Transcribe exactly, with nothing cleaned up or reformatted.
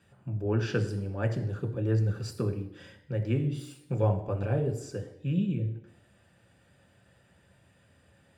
больше занимательных и полезных историй. Надеюсь, вам понравится и